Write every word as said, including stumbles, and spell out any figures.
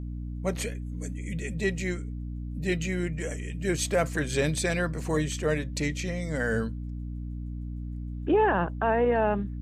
What's did you did you do stuff for Zen Center before you started teaching, or? Yeah, I um,